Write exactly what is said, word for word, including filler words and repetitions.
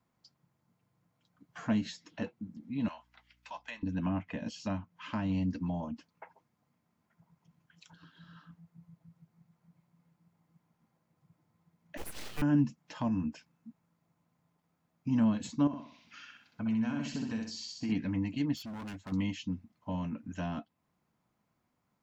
priced at, you know, top end of the market. This is a high-end mod. And turned. You know, it's not, I mean, I actually did state, I mean, they gave me some more information on that